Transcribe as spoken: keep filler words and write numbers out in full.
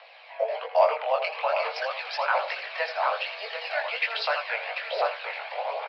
Old auto-blogging plugins and use outdated technology, get your site banned.